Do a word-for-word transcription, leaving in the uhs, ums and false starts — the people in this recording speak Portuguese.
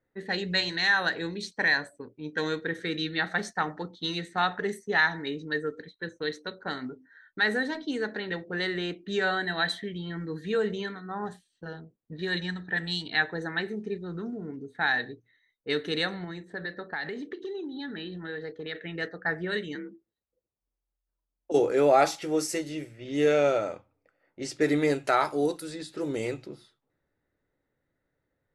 Se sair bem nela, eu me estresso. Então eu preferi me afastar um pouquinho e só apreciar mesmo as outras pessoas tocando. Mas eu já quis aprender ukulele, piano, eu acho lindo, violino, nossa, violino para mim é a coisa mais incrível do mundo, sabe? Eu queria muito saber tocar. Desde pequenininha mesmo, eu já queria aprender a tocar violino. Pô, eu acho que você devia experimentar outros instrumentos